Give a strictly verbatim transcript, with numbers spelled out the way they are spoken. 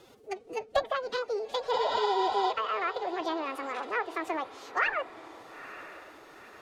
the, the big saggy panty fake hair, I, I don't know, I think it was more genuine on some level. Now it just sounds sort of like, well,